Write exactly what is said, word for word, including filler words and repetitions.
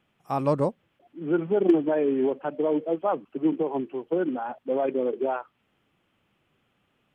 አሎዶ ዝርዝር ነዛይ ወታደራዊ ጸጻፍ ትግንቶ ከምትፈል ለባይ ደረጃ